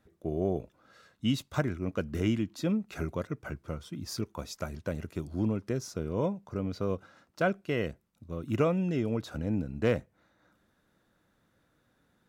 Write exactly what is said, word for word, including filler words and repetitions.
있고 이십팔 일 그러니까 내일쯤 결과를 발표할 수 있을 것이다. 일단 이렇게 운을 뗐어요. 그러면서 짧게 이런 내용을 전했는데